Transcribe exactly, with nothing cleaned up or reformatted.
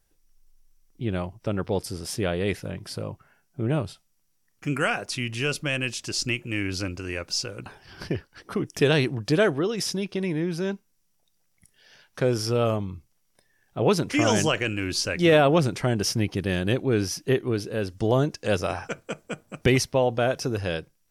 you know, Thunderbolts is a C I A thing. So who knows? Congrats. You just managed to sneak news into the episode. Did I, did I really sneak any news in? Cause, um, I wasn't trying. Feels like a news segment. Yeah. I wasn't trying to sneak it in. It was, it was as blunt as a baseball bat to the head.